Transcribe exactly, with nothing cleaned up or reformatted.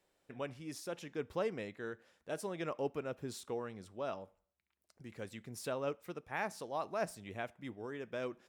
And when he's such a good playmaker, that's only going to open up his scoring as well, because you can sell out for the pass a lot less, and you have to be worried about